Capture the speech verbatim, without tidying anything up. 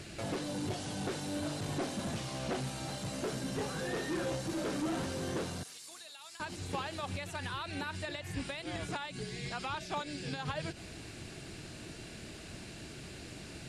Laune hat sich vor allem auch gestern Abend nach der letzten Band gezeigt. Da war schon eine halbe